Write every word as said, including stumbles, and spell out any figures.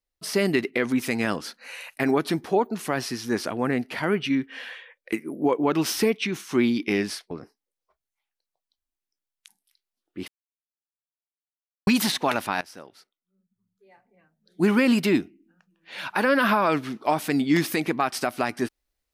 transcended everything else. And what's important for us is this. I want to encourage you. What what'll set you free is we disqualify ourselves. Yeah, yeah. We really do. I don't know how often you think about stuff like this.